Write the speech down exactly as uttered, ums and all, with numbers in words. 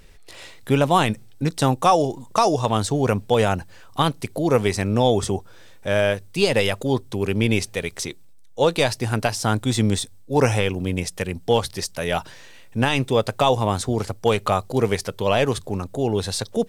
Kyllä vain. Nyt se on kau, Kauhavan suuren pojan Antti Kurvisen nousu ö, tiede- ja kulttuuriministeriksi. Oikeastihan tässä on kysymys urheiluministerin postista ja näin tuota Kauhavan suurta poikaa Kurvista tuolla eduskunnan kuuluisessa